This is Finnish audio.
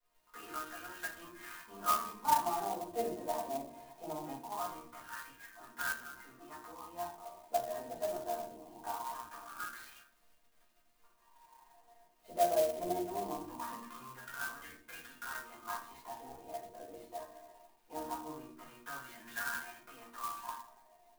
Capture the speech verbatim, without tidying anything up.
silloisessakin, niin olisin varmaan ollut tyytyväinen sinun sen kuosittavasi, kun tarjot hyviä puolia. Vaikka että sellaisella niin kauheattomaksi. Sitä paitsi ne tunnustuksetkin, jotka Osit teki kaikenlaisista syrjäytöistä, jotka kuvitteli toisen saaneen tietoonsa,